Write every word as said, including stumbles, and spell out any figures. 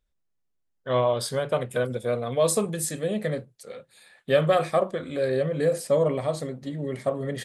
اه سمعت عن الكلام ده فعلا. هم اصلا بنسلفانيا كانت ايام بقى الحرب، الايام اللي هي الثوره اللي حصلت دي، والحرب بين